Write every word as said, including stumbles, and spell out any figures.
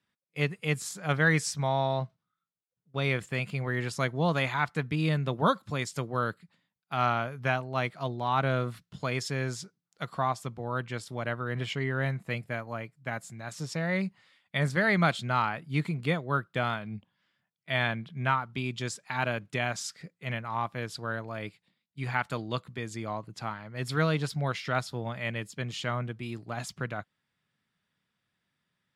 it it's a very small way of thinking where you're just like, well, they have to be in the workplace to work. Uh, that like a lot of places across the board, just whatever industry you're in, think that like that's necessary. And it's very much not. You can get work done and not be just at a desk in an office where like you have to look busy all the time. It's really just more stressful, and it's been shown to be less productive.